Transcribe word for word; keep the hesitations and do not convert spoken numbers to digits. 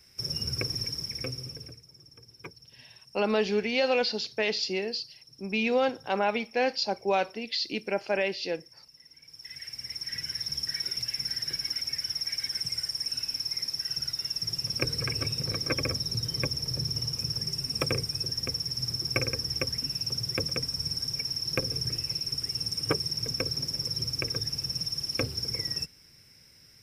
La majoria de les espècies viuen en hàbitats aquàtics i prefereixen